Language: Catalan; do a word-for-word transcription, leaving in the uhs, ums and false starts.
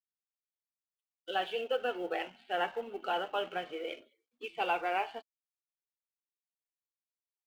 La Junta de Govern serà convocada pel president i celebrarà sessions.